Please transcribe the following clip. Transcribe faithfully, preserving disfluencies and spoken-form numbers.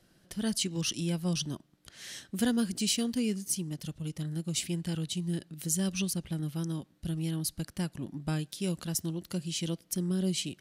to Racibórz i Jaworzno. W ramach dziesiątej edycji Metropolitalnego Święta Rodziny w Zabrzu zaplanowano premierę spektaklu Bajki o krasnoludkach i sierotce Marysi